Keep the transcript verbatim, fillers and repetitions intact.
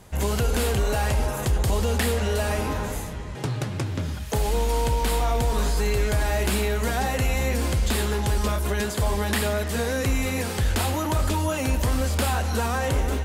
For the good life, for the good life. Oh, I wanna stay right here, right here, chilling with my friends for another year. I would walk away from the spotlight.